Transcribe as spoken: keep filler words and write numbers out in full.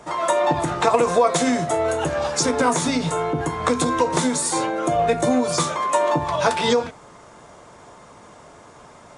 Car le vois-tu, c'est ainsi que tout opus n'épouse à Guillaume.